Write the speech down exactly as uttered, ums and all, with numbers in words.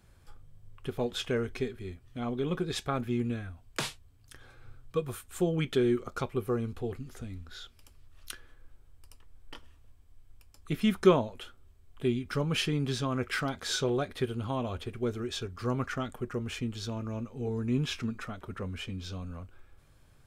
default stereo kit view. Now we're going to look at this pad view now, but before we do, a couple of very important things. If you've got the Drum Machine Designer track selected and highlighted, whether it's a drummer track with Drum Machine Designer on or an instrument track with Drum Machine Designer on,